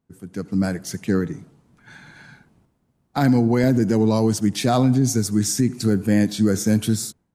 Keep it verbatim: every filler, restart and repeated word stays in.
for diplomatic security. I'm aware that there will always be challenges as we seek to advance U S interests